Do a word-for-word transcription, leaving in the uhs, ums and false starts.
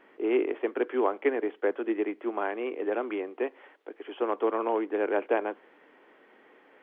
e sempre più anche nel rispetto dei diritti umani e dell'ambiente, perché ci sono attorno a noi delle realtà